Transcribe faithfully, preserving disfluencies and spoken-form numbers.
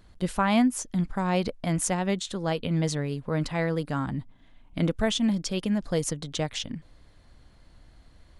Defiance and pride and savage delight in misery were entirely gone, and depression had taken the place of dejection.